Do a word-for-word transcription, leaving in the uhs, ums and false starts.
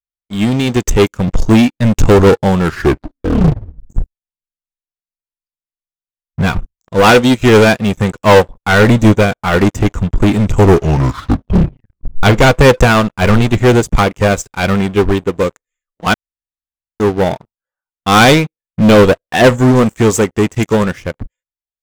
you need to take complete and total ownership. Now, a lot of you hear that and you think, oh, I already do that. I already take complete and total ownership. I've got that down. I don't need to hear this podcast. I don't need to read the book. Why? You're wrong. I know that everyone feels like they take ownership.